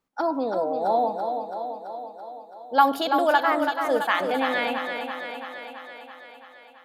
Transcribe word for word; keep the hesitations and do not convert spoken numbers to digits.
โอ้โฮ ลองคิดดูแล้วกัน สื่อสารกันยังไง